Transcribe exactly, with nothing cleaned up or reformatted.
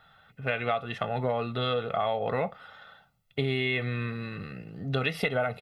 sei arrivato, diciamo, gold a oro, e mh, dovresti arrivare anche